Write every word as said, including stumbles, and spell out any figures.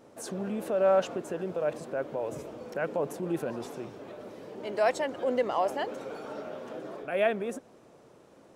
Zulieferer, speziell im Bereich des Bergbaus, Bergbau-Zulieferindustrie. In Deutschland und im Ausland? Naja, im Wesentlichen.